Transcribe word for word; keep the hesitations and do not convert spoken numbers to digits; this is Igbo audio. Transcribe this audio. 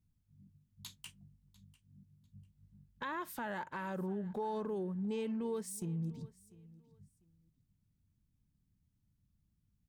A fara arụgoro n'elu osimiri.